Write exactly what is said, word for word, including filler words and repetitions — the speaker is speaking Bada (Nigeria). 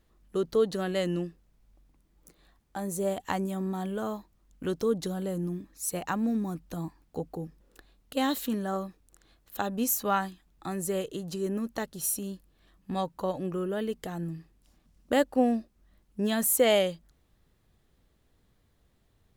Lotɔ jəŋ alɛ num nzɛ anyam alɔ lotɔ jəŋ alɛ num sɛ a mumut təm koko kɛ afiŋ lɔ fabi swa nzɛ ijili nu takisi mɔkɔ ŋgloɗa lika num kpɛkun nyɛ sɛ